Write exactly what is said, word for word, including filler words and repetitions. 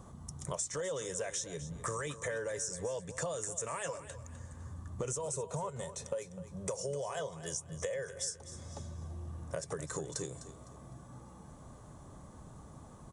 Australia is actually a great paradise as well because it's an island, but it's also a continent. Like, the whole island is theirs. That's pretty cool too.